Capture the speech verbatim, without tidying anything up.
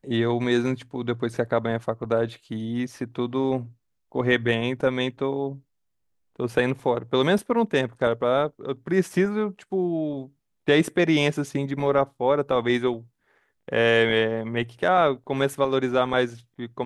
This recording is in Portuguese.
E eu mesmo, tipo, depois que acabar a minha faculdade aqui, se tudo correr bem, também tô, tô saindo fora. Pelo menos por um tempo, cara. Pra, eu preciso, tipo, ter a experiência, assim, de morar fora. Talvez eu é, é, meio que, ah, comece a valorizar mais